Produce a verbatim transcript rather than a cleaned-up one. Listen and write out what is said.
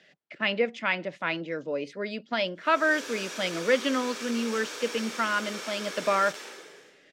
kind of trying to find your voice? Were you playing covers? Were you playing originals when you were skipping prom and playing at the bar?